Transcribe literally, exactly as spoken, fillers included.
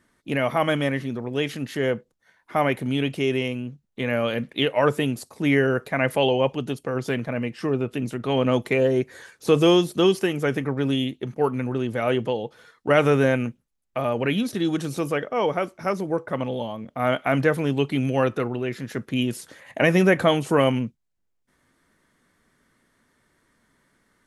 you know, how am I managing the relationship? How am I communicating? You know, and are things clear? Can I follow up with this person? Can I make sure that things are going okay? So those those things I think are really important and really valuable, rather than uh, what I used to do, which is just like, oh, how's how's the work coming along? I, I'm definitely looking more at the relationship piece, and I think that comes from